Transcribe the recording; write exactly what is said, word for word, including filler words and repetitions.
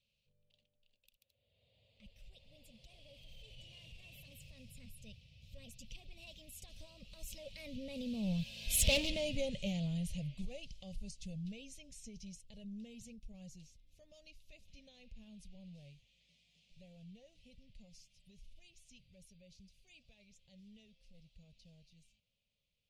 A quick winter getaway for fifty-nine pounds sounds fantastic. Flights to Copenhagen, Stockholm, Oslo and many more. Scandinavian Airlines have great offers to amazing cities at amazing prices from only fifty-nine pounds one way. There are no hidden costs with free seat reservations, free baggage and no credit card charges.